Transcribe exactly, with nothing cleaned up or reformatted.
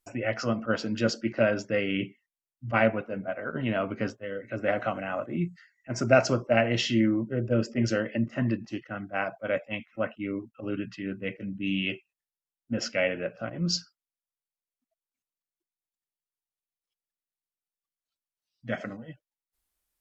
the excellent person just because they vibe with them better, you know, because they're because they have commonality. And so that's what that issue, those things are intended to combat. But I think, like you alluded to, they can be misguided at times. Definitely.